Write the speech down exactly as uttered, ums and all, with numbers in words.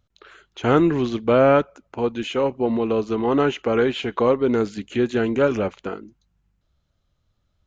چند روز بعد پادشاه با ملازمانش برای شکار به نزدیکی جنگل رفتند.